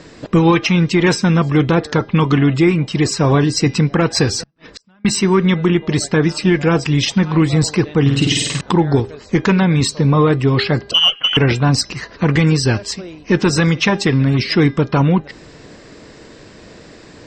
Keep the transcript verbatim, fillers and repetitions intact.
Было очень интересно наблюдать, как много людей интересовались этим процессом. С нами сегодня были представители различных грузинских политических кругов, экономисты, молодежь, активисты гражданских организаций. Это замечательно еще и потому,